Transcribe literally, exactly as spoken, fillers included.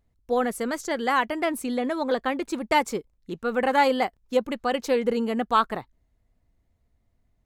போன செமஸ்டர்ல அட்டெண்டன்ஸ் இல்லன்னு உங்கள கண்டிச்சு விட்டாச்சு. இப்ப விட்றதா இல்ல. எப்படி பரீட்சை எழுதுறீங்கன்னு பாக்கறேன்.